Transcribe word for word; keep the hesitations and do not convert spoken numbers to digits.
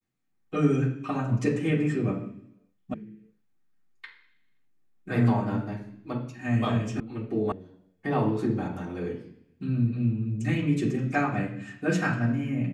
เออพลังของเจ็ดเทพนี่คือแบบเในตอนนั้นออนะมันใช่แบบใช่ใช่มันปูมาให้เรารู้สึกแบบนั้นเลยอืมอืมอืมให้มีจุดเริ่มก้าวใหม่แล้วฉากนั้นนี่